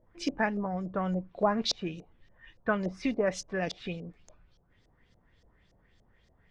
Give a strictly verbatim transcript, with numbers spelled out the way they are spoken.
principalement dans le Guangxi, dans le sud-est de la Chine.